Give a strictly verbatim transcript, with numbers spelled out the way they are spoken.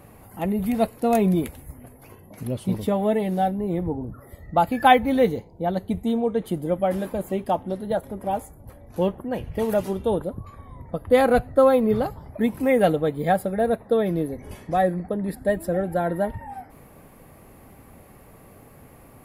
आणि जी रक्तवाहिनी आहे तिच्यावर येणार नाही हे बघून. बाकी कार्टिलेज आहे, याला कितीही मोठं छिद्र पाडलं कसंही कापलं तर जास्त त्रास होत नाही, तेवढ्या पुरतं होतं. फक्त या रक्तवाहिनीला प्रिक नाही झालं पाहिजे. ह्या सगळ्या रक्तवाहिनीज आहेत, बाहेरून पण दिसत आहेत सरळ जाड जाड.